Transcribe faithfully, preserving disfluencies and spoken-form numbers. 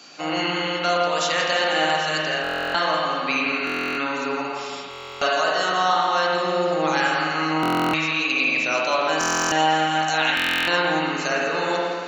بطشتنا فتماروا بالنذر فقد راودوه عن ضيفه فطمسنا أعينهم